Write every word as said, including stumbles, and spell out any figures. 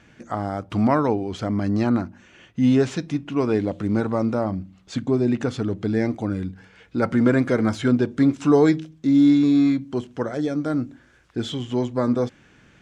a Tomorrow, o sea, mañana. Y ese título de la primer banda psicodélica se lo pelean con el la primera encarnación de Pink Floyd, y pues por ahí andan esos dos bandas.